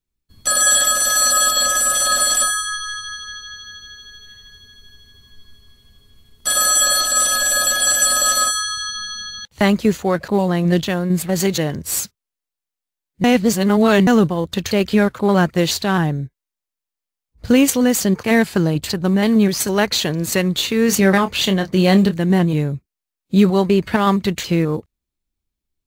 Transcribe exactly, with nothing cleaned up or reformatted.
Thank you for calling the Jones Residence. It is unavailable to take your call at this time. Please listen carefully to the menu selections and choose your option at the end of the menu. You will be prompted to